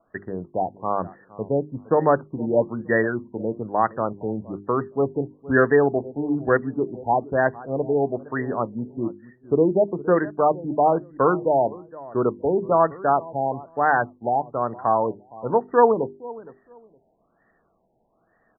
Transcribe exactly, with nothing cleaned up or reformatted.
Canes dot com. And thank you so much to the Everydayers for making Locked On Canes your first listen. We are available free wherever you get your podcasts and available free on YouTube. Today's episode is brought to you by Bird Dogs. Go to bird dogs dot com slash Locked On College, and we'll throw in a